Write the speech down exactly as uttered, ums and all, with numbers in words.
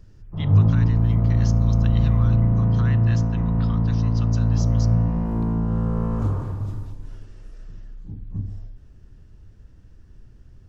Die Partei Die Linke ist aus der ehemaligen Partei des demokratischen Sozialismus.